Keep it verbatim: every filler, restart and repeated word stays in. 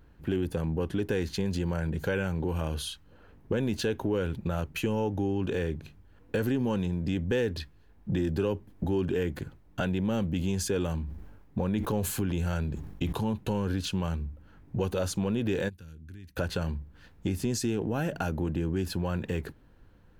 play with am, but later he change him mind, he carry am go house. When he check well, na pure gold egg. Every morning, the bird dey drop gold egg, and the man begin sell am. Money come full in hand. He come turn rich man. But as money dey enter, greed catch am. He think say, why I go dey wait one egg?